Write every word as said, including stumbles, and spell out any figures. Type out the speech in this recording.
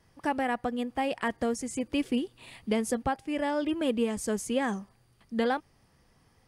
kamera pengintai atau C C T V dan sempat viral di media sosial. Dalam